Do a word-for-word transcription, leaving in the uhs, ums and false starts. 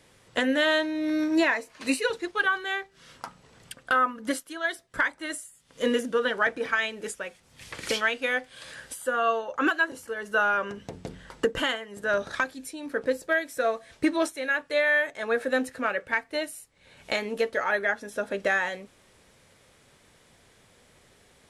And then, yeah, do you see those people down there? Um, the Steelers practice in this building right behind this, like, thing right here. So, I'm not, not the Steelers, the, um, the Pens, the hockey team for Pittsburgh. So, people will stand out there and wait for them to come out of practice and get their autographs and stuff like that. And